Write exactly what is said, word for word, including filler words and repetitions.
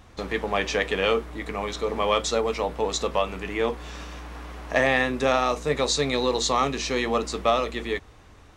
Some people might check it out. You can always go to my website, which I'll post up on the video. And uh, I think I'll sing you a little song to show you what it's about. I'll give you a